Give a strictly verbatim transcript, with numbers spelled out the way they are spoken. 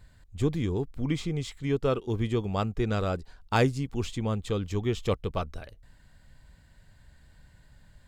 যদিও পুলিশি নিষ্ক্রিয়তার অভিযোগ মানতে নারাজ আইজি পশ্চিমাঞ্চল যোগেশ চট্টোপাধ্যায়